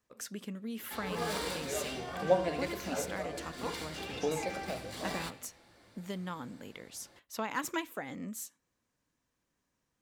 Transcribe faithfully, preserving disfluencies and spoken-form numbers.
we can reframe what they see. What if we started talking to our kids about the non-leaders? So I asked my friends